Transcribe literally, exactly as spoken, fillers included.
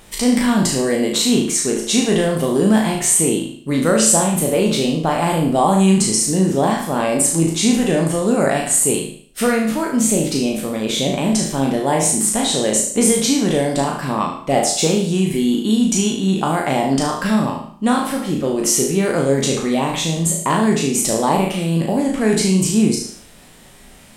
and contour in the cheeks with Juvederm Voluma X C. Reverse signs of aging by adding volume to smooth laugh lines with Juvederm Volure X C. For important safety information and to find a licensed specialist, visit Juvederm dot com. That's J U V E D E R M dot com. Not for people with severe allergic reactions, allergies to lidocaine, or the proteins used.